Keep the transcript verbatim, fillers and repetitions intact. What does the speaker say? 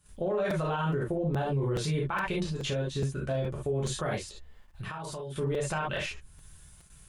All over the land, reformed men were received back into the churches that they had before disgraced, and households were re-established.